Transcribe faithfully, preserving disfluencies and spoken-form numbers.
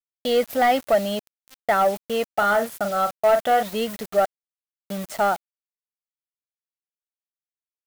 एजलाई पनि टाउ के पालसँग cutter rigged गरिन्छ।